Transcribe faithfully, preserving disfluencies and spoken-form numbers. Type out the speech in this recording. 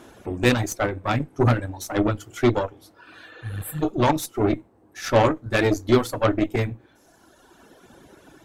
So then I started buying two hundred milliliters. I went through three bottles. Long story short, that is, Dior Sauvage became